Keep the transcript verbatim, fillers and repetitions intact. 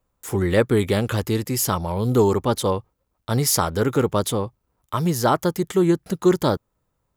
फुडल्या पिळग्यांखातीर ती सांबाळून दवरपाचो आनी सादर करपाचो आमी जाता तितलो यत्न करतात.